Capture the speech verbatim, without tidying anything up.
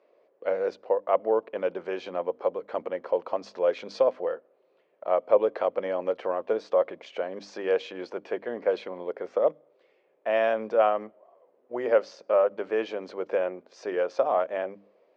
As part, I work in a division of a public company called Constellation Software, a public company on the Toronto Stock Exchange. C S U is the ticker in case you want to look us up. And um, we have uh, divisions within C S I, and